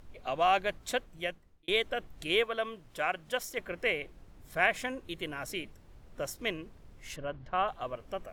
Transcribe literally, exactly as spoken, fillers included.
अवागच्छत् यत् एतत् केवलं जार्जस्य कृते फ्याशन् इति नासीत्, तस्मिन् श्रद्धा अवर्तत।